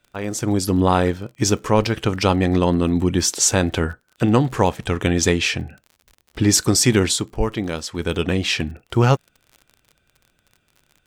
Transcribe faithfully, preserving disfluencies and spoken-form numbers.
Science and Wisdom Live is a project of Jamyang London Buddhist Center, a non-profit organization. Please consider supporting us with a donation to help